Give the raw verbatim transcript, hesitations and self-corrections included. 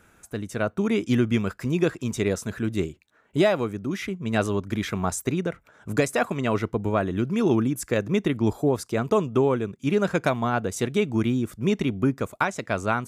о литературе и любимых книгах интересных людей. Я его ведущий, меня зовут Гриша Мастридер. В гостях у меня уже побывали Людмила Улицкая, Дмитрий Глуховский, Антон Долин, Ирина Хакамада, Сергей Гуриев, Дмитрий Быков, Ася Казанц,